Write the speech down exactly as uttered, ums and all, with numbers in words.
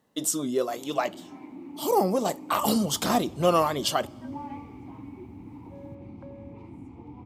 Too, you're like, you're like, hold on, we're like, I almost got it. No, no, I need to try to.